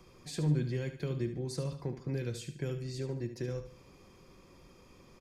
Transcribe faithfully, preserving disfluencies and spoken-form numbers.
La fonction de directeur des Beaux-Arts comprenait la supervision des théâtres.